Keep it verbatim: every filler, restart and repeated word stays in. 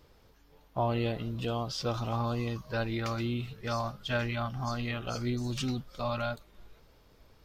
آیا اینجا صخره‌های دریایی یا جریانهای قوی وجود دارد؟